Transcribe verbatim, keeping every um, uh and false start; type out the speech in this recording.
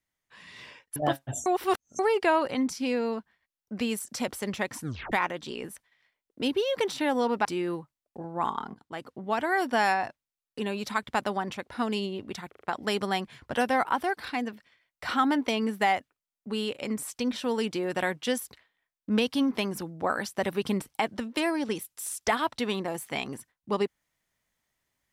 Yes. Before we go into these tips and tricks and strategies, maybe you can share a little bit about do wrong. Like, what are the, you know, you talked about the one-trick pony, we talked about labeling, but are there other kinds of common things that we instinctually do that are just making things worse, that if we can, at the very least, stop doing those things, we'll be